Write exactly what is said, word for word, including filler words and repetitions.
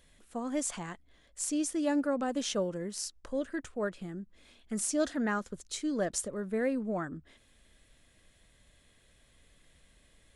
fall his hat, seized the young girl by the shoulders, pulled her toward him, and sealed her mouth with two lips that were very warm.